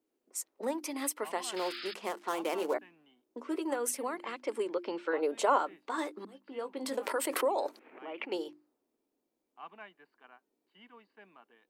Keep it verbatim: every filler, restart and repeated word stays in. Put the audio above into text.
LinkedIn has professionals you can't find anywhere, including those who aren't actively looking for a new job, but might be open to the perfect role, like me.